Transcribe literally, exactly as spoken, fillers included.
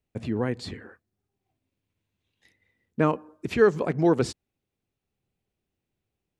Matthew writes here. Now, if you're like more of a